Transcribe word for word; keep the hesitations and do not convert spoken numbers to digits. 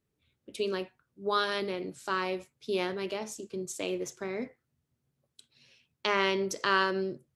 between like one and five p.m., I guess you can say this prayer. And um,